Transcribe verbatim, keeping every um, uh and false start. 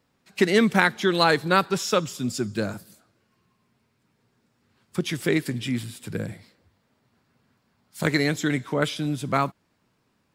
can impact your life, not the substance of death. Put your faith in Jesus today. If I can answer any questions about